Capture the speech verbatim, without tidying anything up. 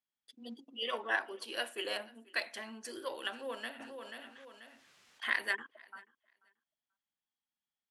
Mình thích cái đầu gạo của chị ơi, phải là cạnh tranh dữ dội lắm luôn đấy, luôn đấy, luôn đấy. Hạ giá, hạ giá.